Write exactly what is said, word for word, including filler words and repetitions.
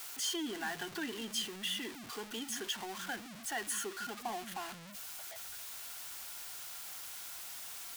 期以来的对立情绪和彼此仇恨在此刻爆发。